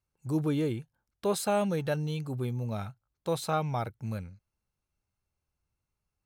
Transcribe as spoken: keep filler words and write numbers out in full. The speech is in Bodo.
गुबैयै तोसा मैदाननि गुबै मुङा तोसा मार्गमोन।